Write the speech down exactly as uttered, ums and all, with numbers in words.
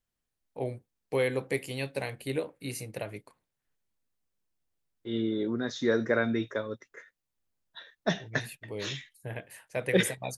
O un pueblo pequeño, tranquilo y sin tráfico. Eh, una ciudad grande y caótica. Uy, bueno. O sea, ¿te gusta más